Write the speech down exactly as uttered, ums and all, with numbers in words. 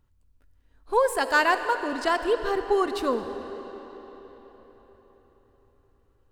હું સકારાત્મક ઉર્જાથી ભરપૂર છું.